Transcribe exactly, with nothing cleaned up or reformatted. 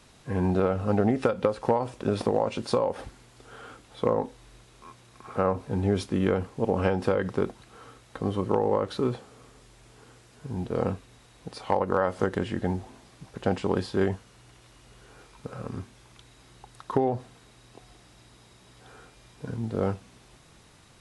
And uh, underneath that dust cloth is the watch itself. So, oh, and here's the uh, little hand tag that comes with Rolexes. And uh, it's holographic, as you can potentially see. Um, cool. And uh,